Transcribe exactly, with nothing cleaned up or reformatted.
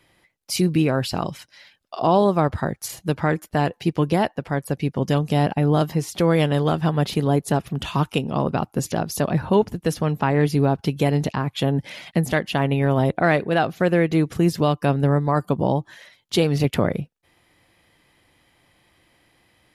to be ourselves. All of our parts, the parts that people get, the parts that people don't get. I love his story and I love how much he lights up from talking all about this stuff. So I hope that this one fires you up to get into action and start shining your light. All right, without further ado, please welcome the remarkable James Victore.